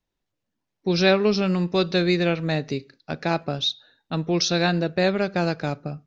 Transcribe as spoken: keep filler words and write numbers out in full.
Poseu-los en un pot de vidre hermètic, a capes, empolsegant de pebre cada capa.